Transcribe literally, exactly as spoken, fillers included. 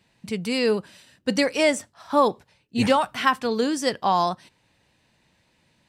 to do. But there is hope. You yeah. don't have to lose it all.